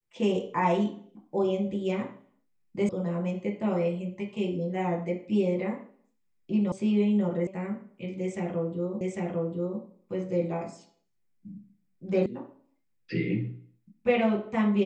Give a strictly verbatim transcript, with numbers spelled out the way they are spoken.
que hay hoy en día. Desafortunadamente todavía hay gente que vive en la edad de piedra y no recibe y no respeta el desarrollo, desarrollo pues de las, de la, Sí, pero también